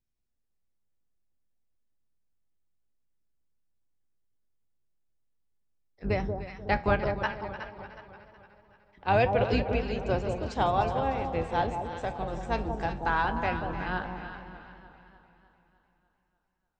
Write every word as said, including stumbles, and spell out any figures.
De, de acuerdo. A ver, pero, y, Pili, ¿tú has escuchado algo de, de salsa? O sea, ¿conoces algún cantante, alguna?